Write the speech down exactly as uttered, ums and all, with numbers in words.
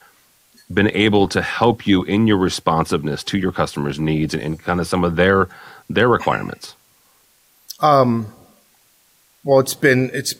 been able to help you in your responsiveness to your customers' needs and, and kind of some of their their requirements? Um, well, it's been it's